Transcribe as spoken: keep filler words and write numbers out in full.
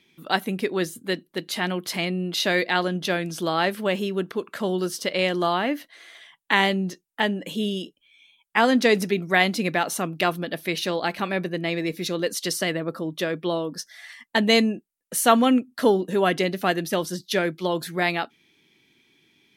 I think it was the, the Channel ten show Alan Jones Live, where he would put callers to air live. And and he, Alan Jones had been ranting about some government official. I can't remember the name of the official. Let's just say they were called Joe Bloggs. And then someone called who identified themselves as Joe Bloggs rang up